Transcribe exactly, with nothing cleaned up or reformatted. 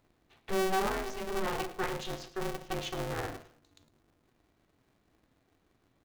The lower zygomatic branches from the facial nerve.